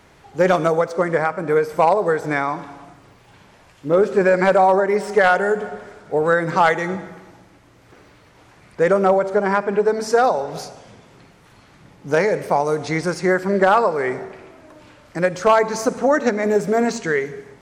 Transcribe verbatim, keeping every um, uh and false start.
They don't know what's going to happen to his followers now. Most of them had already scattered or were in hiding. They don't know what's going to happen to themselves. They had followed Jesus here from Galilee and had tried to support him in his ministry